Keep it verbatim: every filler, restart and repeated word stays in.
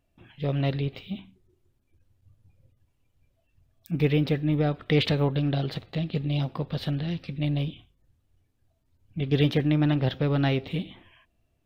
जो हमने ली थी। ग्रीन चटनी भी आप टेस्ट अकॉर्डिंग डाल सकते हैं, कितनी आपको पसंद है कितनी नहीं। ये ग्रीन चटनी मैंने घर पे बनाई थी।